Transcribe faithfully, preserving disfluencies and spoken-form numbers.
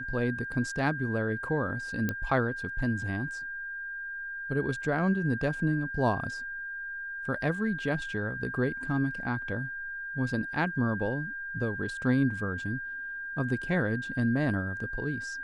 played the constabulary chorus in The Pirates of Penzance, but it was drowned in the deafening applause, for every gesture of the great comic actor was an admirable, though restrained version, of the carriage and manner of the police.